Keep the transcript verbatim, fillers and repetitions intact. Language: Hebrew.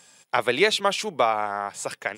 אבל יש משהו בשחקן